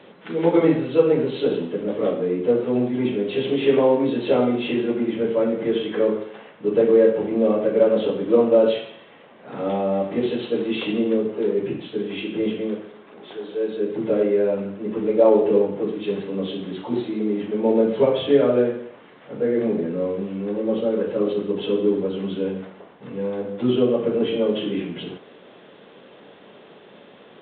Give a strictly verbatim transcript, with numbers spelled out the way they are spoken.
Nie mogę mieć żadnych zastrzeżeń tak naprawdę i tak co mówiliśmy, cieszmy się małymi rzeczami, dzisiaj zrobiliśmy fajny pierwszy krok do tego, jak powinna ta gra nasza wyglądać. A pierwsze czterdzieści minut, czterdzieści pięć minut, myślę, że, że tutaj nie podlegało to, to zwycięstwo naszej dyskusji. Mieliśmy moment słabszy, ale tak jak mówię, no, no nie można grać cały czas do przodu. Uważam, że dużo na pewno się nauczyliśmy.